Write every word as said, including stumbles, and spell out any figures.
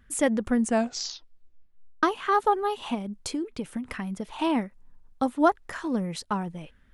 said the princess. "I have on my head two different kinds of hair. Of what colors are they?"